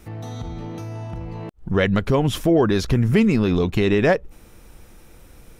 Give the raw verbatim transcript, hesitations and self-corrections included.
Red McCombs Ford is conveniently located at